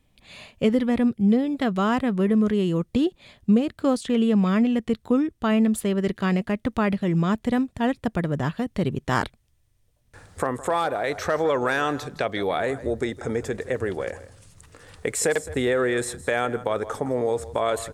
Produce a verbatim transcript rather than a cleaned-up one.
எதிர்வரும் நீண்ட வார விடுமுறையொட்டி மேற்கு ஆஸ்திரேலிய மாநிலத்திற்குள் பயணம் செய்வதற்கான கட்டுப்பாடுகள் மாத்திரம் தளர்த்தப்படுவதாக தெரிவித்தார். From Friday, travel around W A will be permitted everywhere, except the areas bounded by the Commonwealth Biosecurity